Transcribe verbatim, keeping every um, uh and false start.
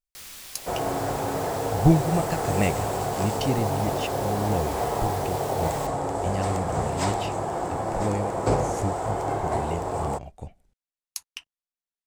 Bungu ma Kakamega nitiere liech moloyo bunge moko. Inyalo yudo liech, apuoyo, ofuko kod lee mamoko.